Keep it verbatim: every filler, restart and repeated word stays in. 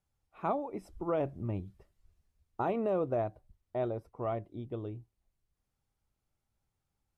How is bread made? "I know that," Alice cried eagerly.